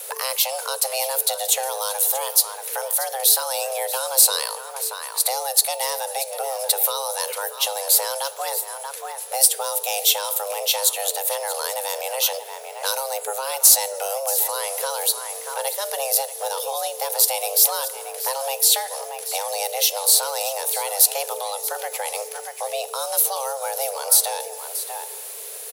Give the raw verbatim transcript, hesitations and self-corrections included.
Action ought to be enough to deter a lot of threats from further sullying your domicile. Still, it's good to have a big boom to follow that heart-chilling sound up with. This twelve gauge shell from Winchester's Defender line of ammunition not only provides said boom with flying colors, but accompanies it with a wholly devastating slug that'll make certain the only additional sullying a threat is capable of perpetrating will be on the floor where they once stood.